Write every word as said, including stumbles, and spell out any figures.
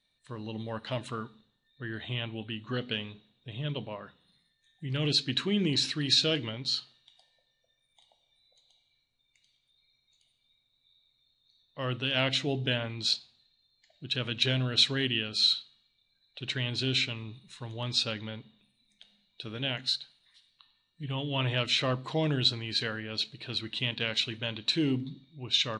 for a little more comfort where your hand will be gripping the handlebar. You notice between these three segments are the actual bends which have a generous radius to transition from one segment to the next. You don't want to have sharp corners in these areas because we can't actually bend a tube with sharp